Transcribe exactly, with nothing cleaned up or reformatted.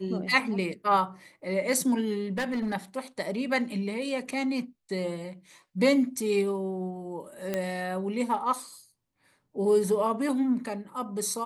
رائع. الأهل اه آه، اسمه الباب المفتوح تقريبا، اللي هي كانت آه، بنت و- آه، وليها أخ، وأبيهم كان أب